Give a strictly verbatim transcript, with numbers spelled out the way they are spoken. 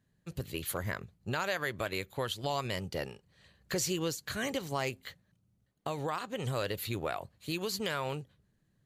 Empathy for him. Not everybody, of course, lawmen didn't. Because he was kind of like a Robin Hood, if you will. He was known